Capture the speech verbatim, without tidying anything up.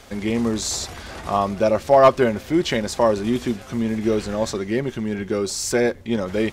and gamers um, that are far up there in the food chain as far as the YouTube community goes and also the gaming community goes, say, you know, they